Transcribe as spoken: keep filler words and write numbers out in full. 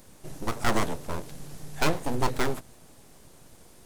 other report, and in the